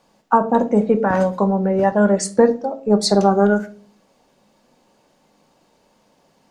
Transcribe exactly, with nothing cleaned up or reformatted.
Ha participado como mediador experto y observador.